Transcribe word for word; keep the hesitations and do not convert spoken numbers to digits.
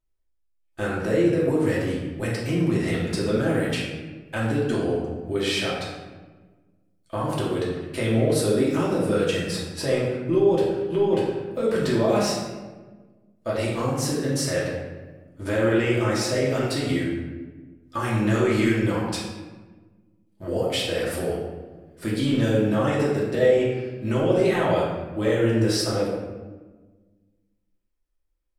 And they that were ready went in with him to the marriage, and the door was shut. Afterward came also the other virgins, saying, Lord, Lord, open to us. But he answered and said, Verily I say unto you, I know you not. Watch therefore, for ye know neither the day nor the hour wherein the Son of